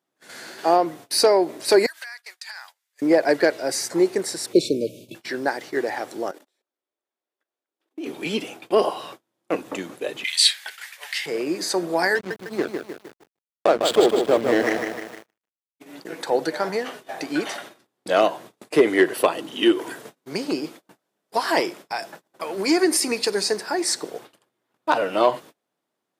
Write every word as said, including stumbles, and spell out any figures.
Um, so, so you're back in town, and yet I've got a sneaking suspicion that you're not here to have lunch. What are you eating? Ugh, I don't do veggies. Okay, so why are you here? I was told to come here. You were told to come here? To eat? No, I came here to find you. Me? Why? I, we haven't seen each other since high school. I don't know.